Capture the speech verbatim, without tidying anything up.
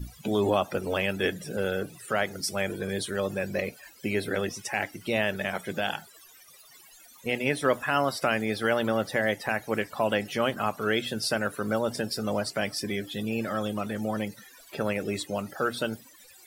blew up and landed, uh, fragments landed in Israel, and then they the Israelis attacked again after that. In Israel-Palestine, the Israeli military attacked what it called a joint operations center for militants in the West Bank city of Jenin early Monday morning, killing at least one person.